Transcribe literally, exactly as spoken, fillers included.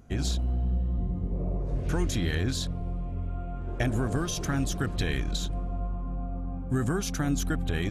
protease, and reverse transcriptase. Reverse transcriptase